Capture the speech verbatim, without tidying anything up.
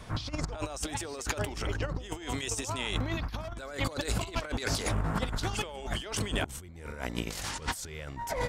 Она слетела с катушек, и вы вместе с ней. Давай коды и пробирки. Что, убьешь меня? Вымирание. Пациент